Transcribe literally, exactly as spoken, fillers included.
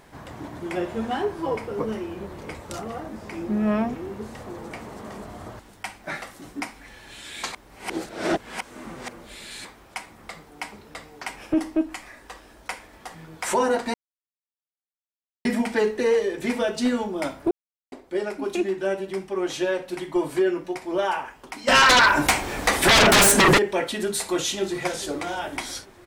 Welche Mann hoppen aí? Não. Fora Viva o P T, viva a Dilma! Pela continuidade de um projeto de governo popular. Yeah! Fora do P S D B, Partido dos Coxinhas e Reacionários.